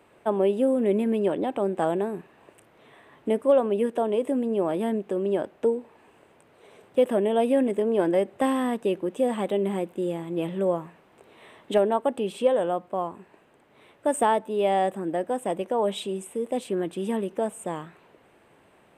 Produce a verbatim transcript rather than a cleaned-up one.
là mới du nữa nên mình nhỏ nhát tròn tờ nữa nếu cô là mới du tao đấy tụi mình nhỏ cho tụi mình nhỏ tu chơi thằng này là du này tụi mình nhỏ tới ta chỉ của thiệt hai trăm hai tiền nhẹ lùa rồi nó có chỉ xía là lo bỏ có sao thì thằng đó có sao thì có ở xí xứ ta chỉ mà chỉ cho lý có sao